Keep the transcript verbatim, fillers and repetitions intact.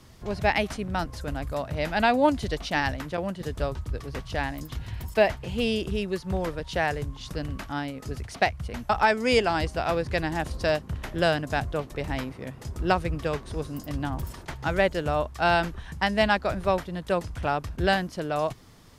was about eighteen months when I got him, and I wanted a challenge. I wanted a dog that was a challenge, but he he was more of a challenge than I was expecting. I realised that I was going to have to learn about dog behaviour. Loving dogs wasn't enough. I read a lot, um, and then I got involved in a dog club, learnt a lot.